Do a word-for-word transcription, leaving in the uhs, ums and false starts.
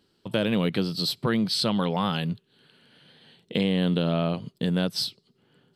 that anyway because it's a spring summer line, and uh, and that's